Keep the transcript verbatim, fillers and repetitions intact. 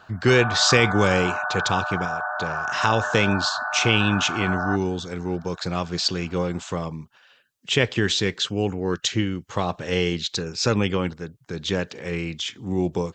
good segue to talking about uh, how things change in rules and rule books, and obviously going from Check Your Six World War Two prop age to suddenly going to the, the Jet Age rule book.